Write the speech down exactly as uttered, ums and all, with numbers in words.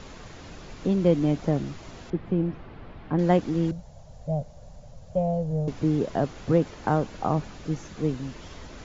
in the near term, it seems unlikely that there will be a breakout of this range.